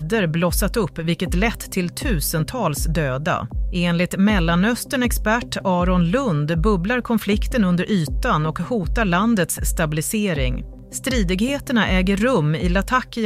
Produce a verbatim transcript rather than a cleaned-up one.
blossat upp, vilket lett till tusentals döda. Enligt Mellanöstern-expert Aron Lund bubblar konflikten under ytan och hotar landets stabilisering. Stridigheterna äger rum i Latakia